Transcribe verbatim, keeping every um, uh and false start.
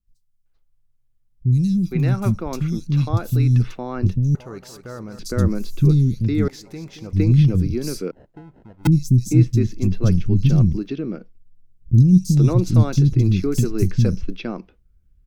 We now, we now have gone from tightly defined experiments, experiments to a theory extinction of, extinction of the universe. Is this intellectual jump legitimate? The non-scientist intuitively accepts the jump,